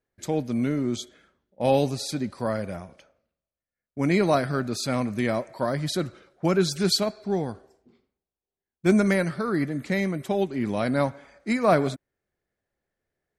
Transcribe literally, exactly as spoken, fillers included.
told the news, all the city cried out. When Eli heard the sound of the outcry, he said, "What is this uproar?" Then the man hurried and came and told Eli. Now Eli was